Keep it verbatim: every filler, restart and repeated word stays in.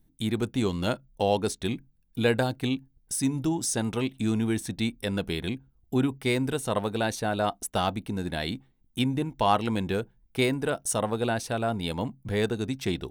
ഇരുപത്തിയൊന്ന് ഓഗസ്റ്റിൽ ലഡാക്കിൽ സിന്ധു സെൻട്രൽ യൂണിവേഴ്സിറ്റി എന്ന പേരിൽ ഒരു കേന്ദ്ര സർവകലാശാല സ്ഥാപിക്കുന്നതിനായി ഇന്ത്യൻ പാർലമെന്റ് കേന്ദ്ര സർവകലാശാലാ നിയമം ഭേദഗതി ചെയ്തു.